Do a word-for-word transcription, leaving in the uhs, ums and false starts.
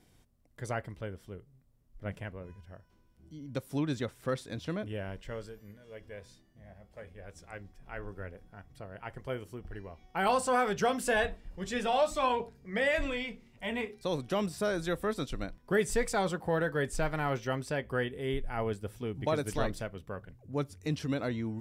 Because I can play the flute, but I can't play the guitar. The flute is your first instrument? Yeah, I chose it in, like this. Yeah, I play. Yeah, it's, I'm, I regret it. I'm sorry. I can play the flute pretty well. I also have a drum set, which is also manly, and it. So the drum set is your first instrument. Grade six, I was recorder. Grade seven, I was drum set. Grade eight, I was the flute because the drum like, set was broken. What instrument are you